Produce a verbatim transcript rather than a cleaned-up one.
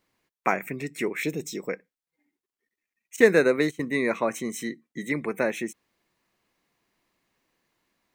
百分之九十的机会。现在的微信订阅号信息已经不再是